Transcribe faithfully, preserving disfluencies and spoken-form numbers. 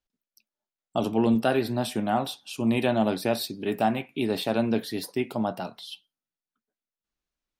Els Voluntaris Nacionals s'uniren a l'exèrcit britànic i deixaren d'existir com a tals.